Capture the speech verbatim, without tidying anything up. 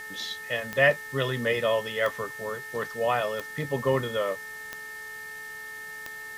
and that really made all the effort worth, worthwhile. If people go to the